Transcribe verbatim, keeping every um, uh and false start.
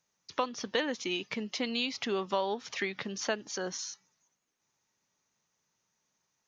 Responsibility continues to evolve through consensus.